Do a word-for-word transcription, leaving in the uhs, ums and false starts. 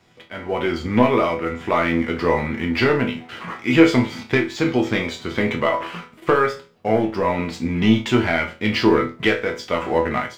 and what is not allowed when flying a drone in Germany. Here's some th- simple things to think about. First, all drones need to have insurance. Get that stuff organized.